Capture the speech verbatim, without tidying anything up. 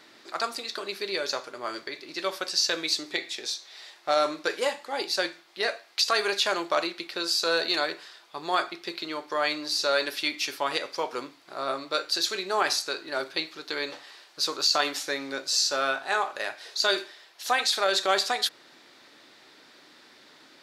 I don't think he's got any videos up at the moment, but he did offer to send me some pictures. Um, but yeah, great. So, yep, stay with the channel, buddy, because, uh, you know, I might be picking your brains uh, in the future if I hit a problem. Um, but it's really nice that, you know, people are doing the sort of same thing that's uh, out there. So, thanks for those guys. Thanks.